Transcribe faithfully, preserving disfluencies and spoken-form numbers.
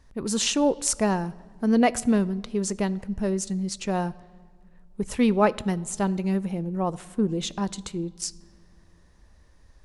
It was a short scare, and the next moment he was again composed in his chair, with three white men standing over him in rather foolish attitudes.